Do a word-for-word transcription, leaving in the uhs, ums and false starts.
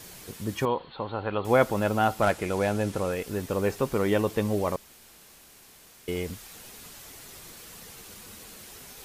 De hecho, o sea, se los voy a poner nada más para que lo vean dentro de, dentro de esto, pero ya lo tengo guardado. Eh,